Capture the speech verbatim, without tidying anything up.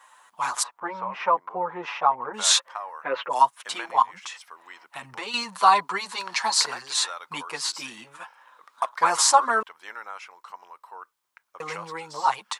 while spring shall pour his showers, as oft he wont, and bathe thy breathing tresses, meekest Eve, while summer, the lingering light,